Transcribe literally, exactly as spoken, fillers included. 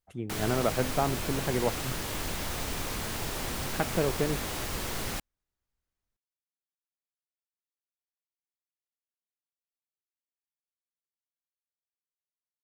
تيم، يعني انا بحب اعمل كل حاجه لوحدي حتى لو كانت.